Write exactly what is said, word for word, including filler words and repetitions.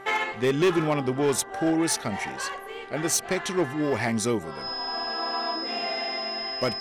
They live in one of the world's poorest countries, and the spectre of war hangs over them. But